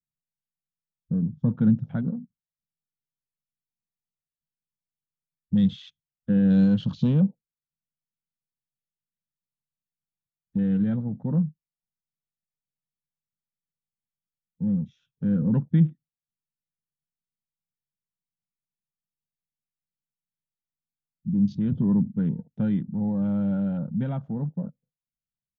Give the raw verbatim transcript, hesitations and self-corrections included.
طيب تفكر انت في حاجة؟ ماشي. آه شخصية. آه ليها علاقة بالكورة. ماشي. آه أوروبي. جنسيته أوروبية. طيب هو بيلعب في أوروبا؟